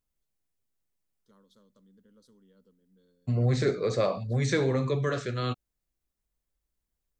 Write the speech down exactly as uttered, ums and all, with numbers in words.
Claro, o sea, también tener la seguridad también de, de Muy, se- o sea, muy seguro en comparación a